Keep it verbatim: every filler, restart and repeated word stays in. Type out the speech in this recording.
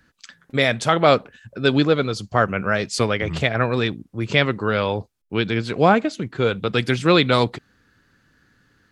Man, talk about that. We live in this apartment, right? So like, mm-hmm. I can't, I don't really, we can't have a grill. We, well, I guess we could, but like, there's really no